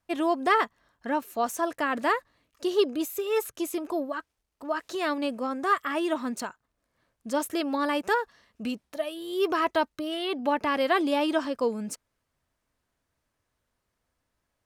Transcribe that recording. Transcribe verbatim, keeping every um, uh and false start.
रोप्दा र फसल काट्दा केही विशेष किसिमको वाकवाकी आउने गन्ध आइरहन्छ जसले मलाई त भित्रैबाट पेट बटारेर ल्याइरहेको हुन्छ।